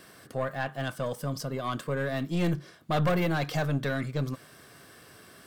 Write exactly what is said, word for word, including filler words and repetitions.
at N F L Film Study on Twitter. And Ian, my buddy and I, Kevin Dern, he comes